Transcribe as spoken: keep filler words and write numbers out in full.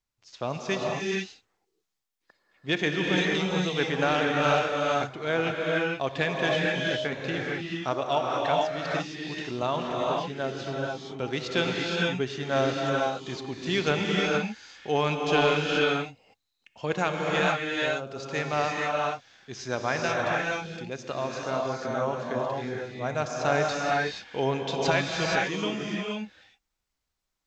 zwanzig. Wir versuchen in unserem Webinar immer aktuell, authentisch und effektiv, aber auch ganz wichtig, gut gelaunt über China zu berichten, über China zu diskutieren. Und äh, heute haben wir das Thema, ist ja Weihnachten, die letzte Ausgabe, genau, fällt in Weihnachtszeit und Zeit zur Besinnung.